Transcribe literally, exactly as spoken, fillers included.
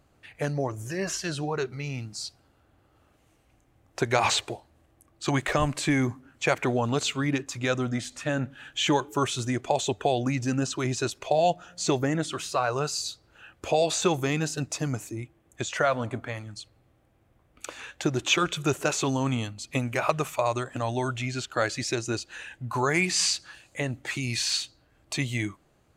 and more. This is what it means to gospel. So we come to chapter one. Let's read it together, these ten short verses. The Apostle Paul leads in this way. He says, Paul, Silvanus, or Silas, Paul, Silvanus, and Timothy, his traveling companions, to the church of the Thessalonians, in God the Father and our Lord Jesus Christ. He says this, grace and peace to you